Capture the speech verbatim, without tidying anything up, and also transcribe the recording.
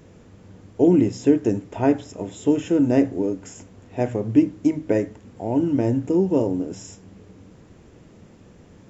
only certain types of social networks have a big impact on mental wellness